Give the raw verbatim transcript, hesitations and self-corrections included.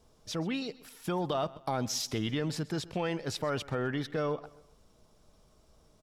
So are we filled up on stadiums at this point as far as priorities go?